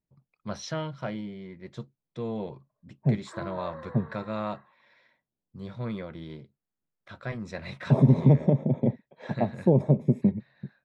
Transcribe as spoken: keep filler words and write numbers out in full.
まあ、上海でちょっとびっはい。くりしたのは、物はい。価が日本より高いんじゃないかっていう。あ、そうなんですね。